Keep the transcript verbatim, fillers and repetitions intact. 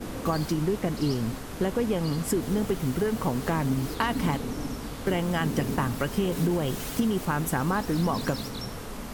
กรจีนด้วยกันเองแล้วก็ยังสืบเนื่องไปถึงเรื่องของการอ้าแขกแรงงานจากต่างประเทศด้วยที่มีความสามารถหรือเหมาะกับ